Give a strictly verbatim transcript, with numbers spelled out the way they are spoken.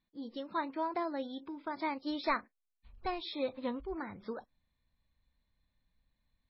已经换装到了一部分战机上，但是仍不满足。